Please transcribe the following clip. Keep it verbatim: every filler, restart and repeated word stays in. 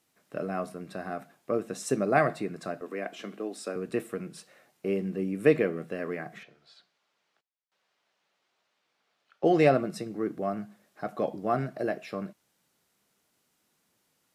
that allows them to have both a similarity in the type of reaction but also a difference in the vigour of their reactions. All the elements in group one have got one electron